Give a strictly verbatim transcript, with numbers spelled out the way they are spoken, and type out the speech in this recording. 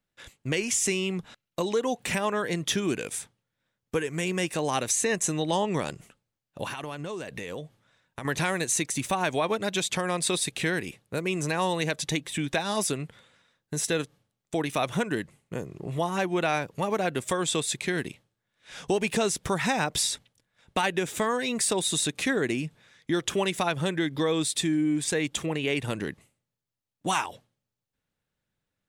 may seem a little counterintuitive, but it may make a lot of sense in the long run. Oh, how do I know that, Dale? I'm retiring at sixty-five. Why wouldn't I just turn on Social Security? That means now I only have to take two thousand dollars instead of forty-five hundred dollars. Why would I, why would I defer Social Security? Well, because perhaps by deferring Social Security, your twenty-five hundred dollars grows to, say, twenty-eight hundred dollars. Wow.